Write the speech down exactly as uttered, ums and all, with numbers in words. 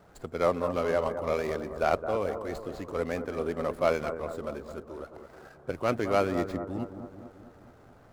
Questo però non l'avevamo ancora realizzato e questo sicuramente lo devono fare nella prossima legislatura. Per quanto riguarda i dieci punti,